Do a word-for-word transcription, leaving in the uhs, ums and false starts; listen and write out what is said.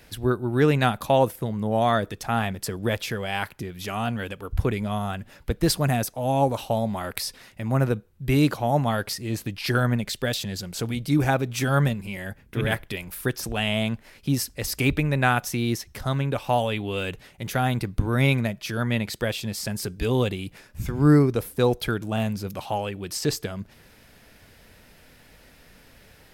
We're, we're really not called film noir at the time. It's a retroactive genre that we're putting on. But this one has all the hallmarks. And one of the big hallmarks is the German expressionism. So we do have a German here directing, mm-hmm. Fritz Lang. He's escaping the Nazis, coming to Hollywood, and trying to bring that German expressionist sensibility through the filtered lens of the Hollywood system.